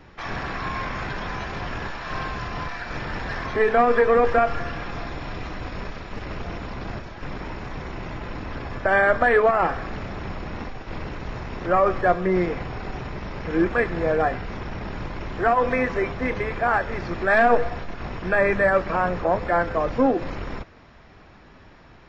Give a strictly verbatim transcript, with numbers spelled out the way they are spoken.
พี่น้องที่เคารพครับแต่ไม่ว่าเราจะมีหรือไม่มีอะไรเรามีสิ่งที่มีค่าที่สุดแล้วในแนวทางของการต่อสู้